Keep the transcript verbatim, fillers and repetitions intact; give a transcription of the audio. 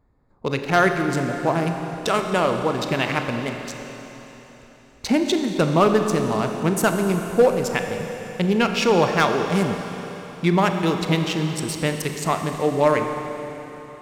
or the characters in the play don't know what is going to happen next. Tension is the moments in life when something important is happening and you're not sure how it will end. You might feel tension, suspense, excitement, or worry.